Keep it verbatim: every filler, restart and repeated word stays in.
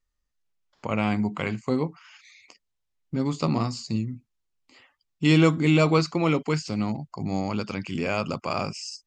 para invocar el fuego. Me gusta más, sí. Y el, el agua es como lo opuesto, ¿no? Como la tranquilidad, la paz.